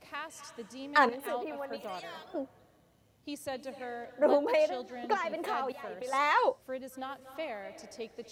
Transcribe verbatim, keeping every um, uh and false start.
cast the demon out of her daughter. He said to her, "Let the children be fed first, for it is not fair to take the